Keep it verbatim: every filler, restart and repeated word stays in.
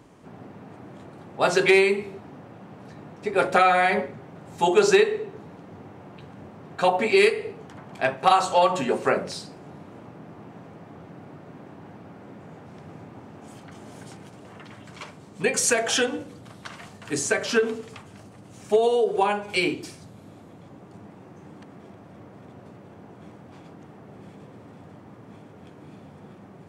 Once again, take your time, focus it, copy it, and pass on to your friends. Next section is section four one eight.